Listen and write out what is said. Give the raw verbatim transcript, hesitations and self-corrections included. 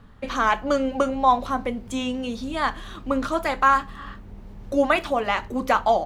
พาร์ทมึงมึงมองความเป็นจริงไอ้เหี้ยมึงเข้าใจปะกูไม่ทนแล้วกูจะออก